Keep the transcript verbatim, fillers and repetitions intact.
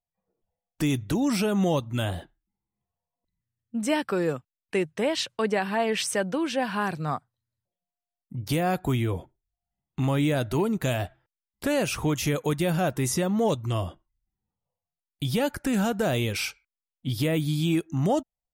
Ти дуже модна. Дякую. Ти теж одягаєшся дуже гарно. Дякую. Моя донька теж хоче одягатися модно. Як ти гадаєш, я її модно